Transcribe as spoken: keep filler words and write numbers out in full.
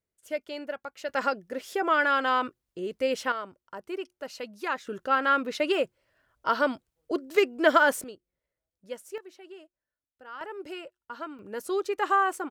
स्वास्थ्यकेन्द्रपक्षतः गृह्यमाणानाम् एतेषाम् अतिरिक्तशय्याशुल्कानां विषये अहम् उद्विग्नः अस्मि, यस्य विषये प्रारम्भे अहं न सूचितः आसम्।